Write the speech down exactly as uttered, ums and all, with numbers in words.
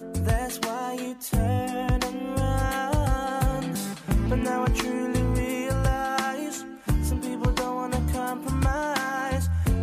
That's why you turn and run. But now I truly realize some people don't wanna compromise.